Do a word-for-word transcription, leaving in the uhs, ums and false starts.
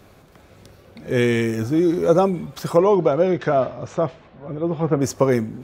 זה אדם, פסיכולוג באמריקה, אסף, אני לא זוכר את המספרים.